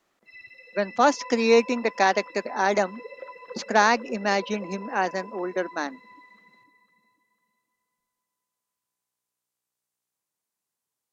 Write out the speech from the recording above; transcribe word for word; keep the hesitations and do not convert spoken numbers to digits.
When first creating the character Adam, Scragg imagined him as an older man.